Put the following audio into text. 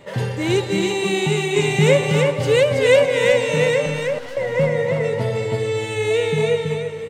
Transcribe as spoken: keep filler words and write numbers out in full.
Dili